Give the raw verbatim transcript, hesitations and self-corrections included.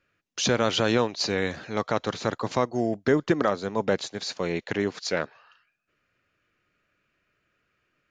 Przerażający lokator sarkofagu był tym razem obecny w swojej kryjówce.